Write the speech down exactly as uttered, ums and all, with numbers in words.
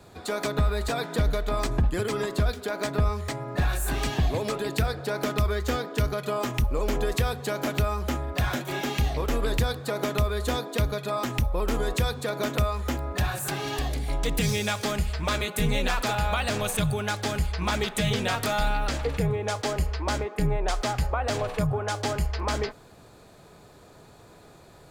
Chakata be chak chakata, derule chak chakata. Lomute chak chakata be chak chakata, lomute chak chakata. Podu be chak chakata be chak chakata, podu be chak chakata. Itingi na kon, mami tingi naka, balengo seku na kon, mami tingi naka. Itingi na kon, mami tingi naka, balengo seku na kon, mami.